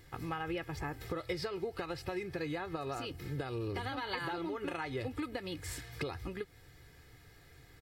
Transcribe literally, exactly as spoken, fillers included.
me l'havia passat. Però és algú que ha d'estar dintre ja de la, sí, del, del món ratlla. Un club d'amics. Clar. Un club